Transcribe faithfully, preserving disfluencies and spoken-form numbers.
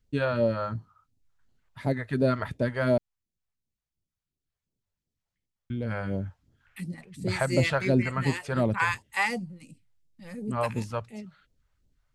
هي حاجة كده محتاجة. ال- أنا بحب الفيزياء أشغل بما دماغي إنها كتير على طول. هتعقدني اه بالظبط. بتعقد.